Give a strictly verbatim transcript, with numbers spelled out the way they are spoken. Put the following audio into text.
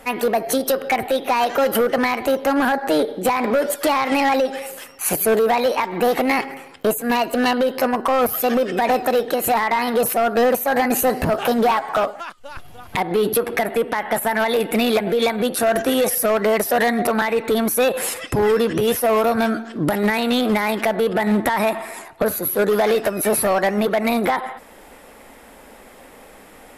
की बच्ची चुप करती, काय को झूठ मारती, तुम होती जानबूझ के हारने वाली ससुरी वाली। अब देखना इस मैच में भी तुमको उससे भी बड़े तरीके से हराएंगे, सौ डेढ़ सौ रन से ठोकेंगे आपको। अभी चुप करती पाकिस्तान वाली, इतनी लंबी लंबी छोड़ती, ये सौ डेढ़ सौ रन तुम्हारी टीम से पूरी बीस ओवरों में बनना ही नहीं, ना ही कभी बनता है। और ससुरी वाली तुमसे सौ रन नहीं बनेगा।